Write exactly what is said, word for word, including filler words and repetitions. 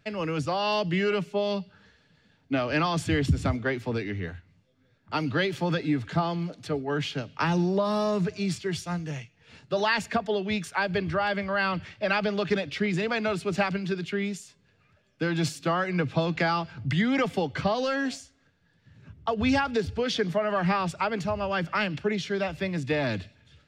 when it was all beautiful. No, in all seriousness, I'm grateful that you're here. I'm grateful that you've come to worship. I love Easter Sunday. The last couple of weeks, I've been driving around and I've been looking at trees. Anybody notice what's happening to the trees? They're just starting to poke out. Beautiful colors. Uh, we have this bush in front of our house. I've been telling my wife, I am pretty sure that thing is dead.